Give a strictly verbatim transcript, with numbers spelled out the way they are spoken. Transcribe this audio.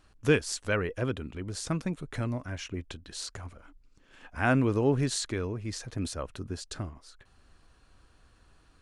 This, very evidently, was something for Colonel Ashley to discover, and with all his skill he set himself to this task.